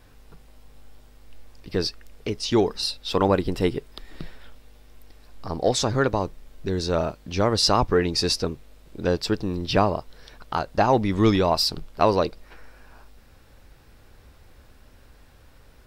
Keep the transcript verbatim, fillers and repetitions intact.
because it's yours, so nobody can take it. Um, also, I heard about there's a Jarvis operating system that's written in Java. Uh, that would be really awesome. That was like